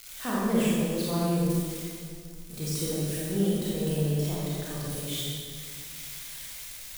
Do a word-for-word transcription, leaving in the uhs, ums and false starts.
How miserable are you? It is too late for me to make any attempt at cultivation.